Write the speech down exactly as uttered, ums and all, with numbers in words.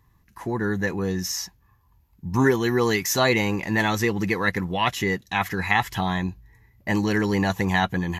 quarter that was really, really exciting, and then I was able to get where I could watch it after halftime, and literally nothing happened in